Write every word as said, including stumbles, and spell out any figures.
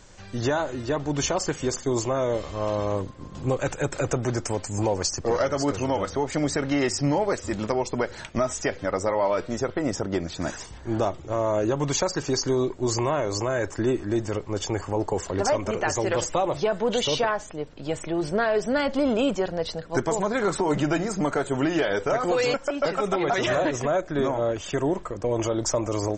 Я, я буду счастлив, если узнаю, э, ну, это, это, это будет вот в новости. Это будет скажу, в новости. Да. В общем, у Сергея есть новости, для того, чтобы нас всех не разорвало от нетерпения. Сергей, начинайте. Да, э, я буду счастлив, если узнаю, знает ли лидер «Ночных волков» Александр так, Золгостанов. Я буду счастлив, если узнаю, знает ли лидер «Ночных волков». Ты посмотри, как слово гедонизм на Катю влияет, а? Так, вот, как вы думаете, знает, знает ли no. э, хирург, он же Александр